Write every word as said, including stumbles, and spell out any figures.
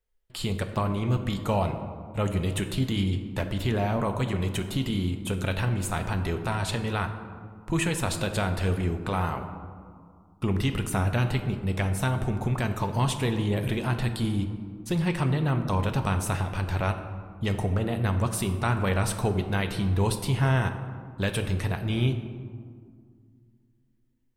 เคียงกับตอนนี้เมื่อปีก่อนเราอยู่ในจุดที่ดีแต่ปีที่แล้วเราก็อยู่ในจุดที่ดีจนกระทั่งมีสายพันธุ์เดลต้าใช่ไหมล่ะผู้ช่วยศาสตราจารย์เทอร์วิลกล่าวกลุ่มที่ปรึกษาด้านเทคนิคในการสร้างภูมิคุ้มกันของออสเตรเลียหรืออาร์ทากีซึ่งให้คำแนะนำต่อรัฐบาลสหพันธรัฐยังคงไม่แนะนำวัคซีนต้านไวรัสโควิด สิบเก้า โดสที่ห้าและจนถึงขณะนี้